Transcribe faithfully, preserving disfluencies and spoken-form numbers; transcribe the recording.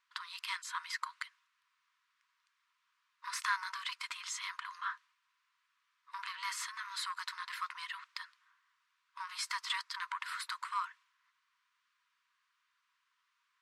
Och de gick ensam i skogen. Hon stannade och ryckte till sig en blomma. Hon blev ledsen när hon såg att hon hade fått med roten. Hon visste att rötterna borde få stå kvar.